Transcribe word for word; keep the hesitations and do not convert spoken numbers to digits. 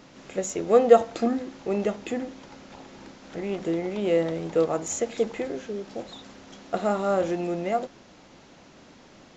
Donc là c'est Wonderpool. Wonderpool. Lui, lui euh, il doit avoir des sacrés pulls, je pense. Ah ah ah, jeu de mots de merde.